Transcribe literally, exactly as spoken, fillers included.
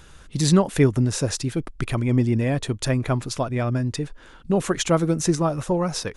He does not feel the necessity for becoming a millionaire to obtain comforts like the Alimentive, nor for extravagances like the thoracic.